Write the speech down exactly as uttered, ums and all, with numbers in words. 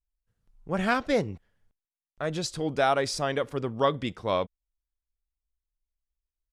What happened? I just told Dad I signed up for the rugby club.